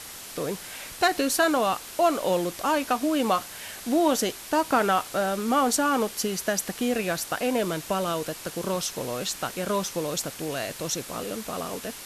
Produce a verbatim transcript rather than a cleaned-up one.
Täytyy sanoa, on ollut aika huima vuosi takana. Mä oon saanut siis tästä kirjasta enemmän palautetta kuin rosvoloista, ja rosvoloista tulee tosi paljon palautetta.